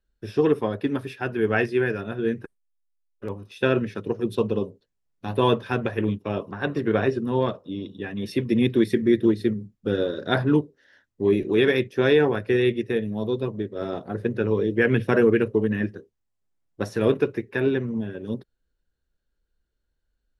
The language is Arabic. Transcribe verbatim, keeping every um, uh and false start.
في الشغل، فاكيد ما فيش حد بيبقى عايز يبعد عن اهله. انت لو هتشتغل مش هتروح يوم صد رد، هتقعد حبه حلوين. فمحدش بيبقى عايز ان هو ي- يعني يسيب دنيته ويسيب بيته ويسيب آه، اهله وي- ويبعد شويه وبعد كده يجي تاني. الموضوع ده بيبقى عارف انت اللي هو ايه، بيعمل فرق ما بينك وبين عيلتك. بس لو انت بتتكلم، لو انت